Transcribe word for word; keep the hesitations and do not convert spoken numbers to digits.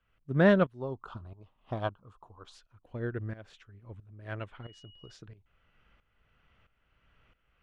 The man of low cunning had, of course, acquired a mastery over the man of high simplicity.